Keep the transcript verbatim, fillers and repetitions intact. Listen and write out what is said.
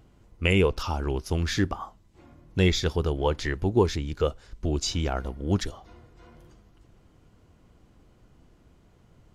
没有踏入宗师榜。那时候的我只不过是一个不起眼的舞者。